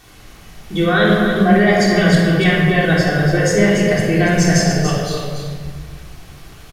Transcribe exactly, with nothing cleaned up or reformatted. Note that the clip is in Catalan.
Joan va reaccionar expropiant terres a l'Església i castigant sacerdots.